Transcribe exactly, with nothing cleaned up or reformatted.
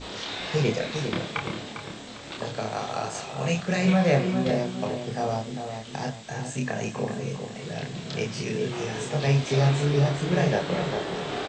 手入れちゃうんですよ。だからそれくらいまではみんなやっぱ沖縄暑いから行こうぜってなるんで、じゅうにがつとかいちがつぐらいだと